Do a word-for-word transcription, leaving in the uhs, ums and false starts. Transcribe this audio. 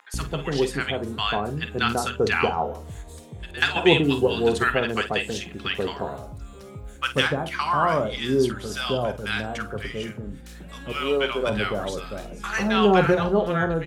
something where she's having fun, fun and, and not, not so doubt. doubt. And that, that will be what will determine if I think she can play Kara. But, but that, that Kara is herself in that interpretation. A little bit on the Dower side. I know, but I don't want her